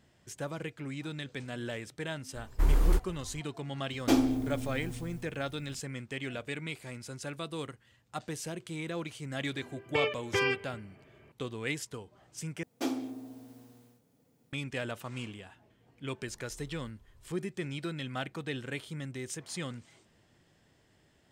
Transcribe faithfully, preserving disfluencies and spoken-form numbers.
Estaba recluido en el penal La Esperanza, mejor conocido como Marión. Rafael fue enterrado en el cementerio La Bermeja en San Salvador, a pesar que era originario de Jucuapa, Usulután. Todo esto sin que a la familia. López Castellón fue detenido en el marco del régimen de excepción